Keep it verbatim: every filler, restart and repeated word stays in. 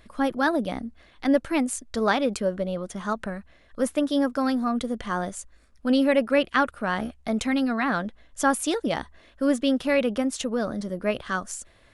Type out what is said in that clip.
quite well again, and the prince, delighted to have been able to help her, was thinking of going home to the palace, when he heard a great outcry, and turning around, saw Celia, who was being carried against her will into the great house.